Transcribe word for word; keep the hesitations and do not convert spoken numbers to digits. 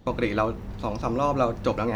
ปกติเราสองสามรอบเราจบแล้วไง